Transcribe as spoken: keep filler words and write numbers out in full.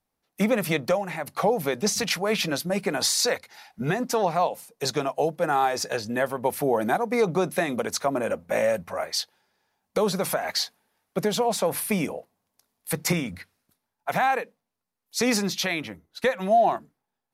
Even if you don't have COVID, this situation is making us sick. Mental health is going to open eyes as never before, and that'll be a good thing, but it's coming at a bad price. Those are the facts. But there's also feel, fatigue. I've had it. Season's changing. It's getting warm.